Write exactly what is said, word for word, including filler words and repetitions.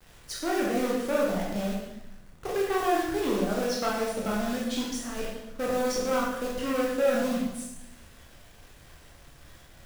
It's quite a rare throw that day, but we got on pretty well as far as the bottom of Cheapside, where there was a rock for three or four minutes.